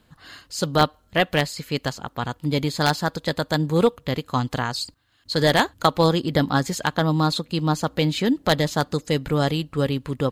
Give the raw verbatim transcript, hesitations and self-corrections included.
sebab represivitas aparat menjadi salah satu catatan buruk dari Kontras. Saudara, Kapolri Idham Aziz akan memasuki masa pensiun pada satu Februari dua ribu dua